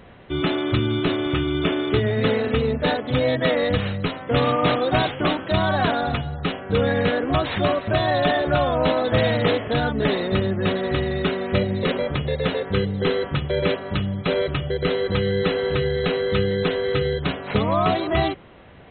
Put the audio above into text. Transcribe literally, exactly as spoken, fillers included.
Qué linda tienes toda tu cara, tu hermoso pelo, déjame ver. Soy